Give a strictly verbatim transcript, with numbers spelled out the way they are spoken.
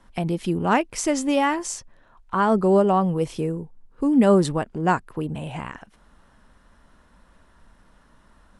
"And if you like," says the ass, "I'll go along with you. Who knows what luck we may have?"